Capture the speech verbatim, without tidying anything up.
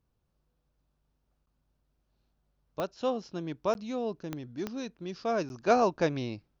под соснами под елками бежит мишань с галками